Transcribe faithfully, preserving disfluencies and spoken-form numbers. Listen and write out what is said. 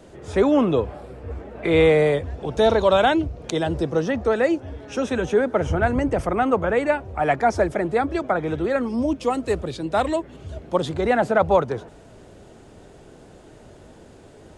Segundo, eh, ustedes recordarán que el anteproyecto de ley yo se lo llevé personalmente a Fernando Pereira a la casa del Frente Amplio para que lo tuvieran mucho antes de presentarlo por si querían hacer aportes.